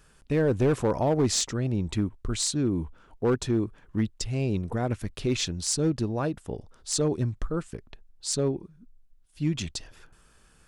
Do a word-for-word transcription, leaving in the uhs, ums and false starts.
They are therefore always straining to pursue or to retain gratification so delightful, so imperfect, so fugitive.